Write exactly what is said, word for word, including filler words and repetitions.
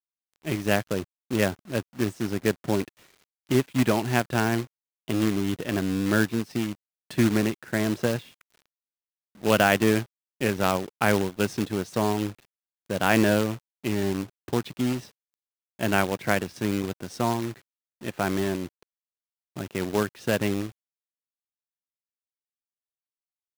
Exactly. Yeah, that, this is a good point. If you don't have time and you need an emergency two-minute cram sesh, what I do is I'll, I will listen to a song that I know in Portuguese, and I will try to sing with the song. If I'm in like a work setting,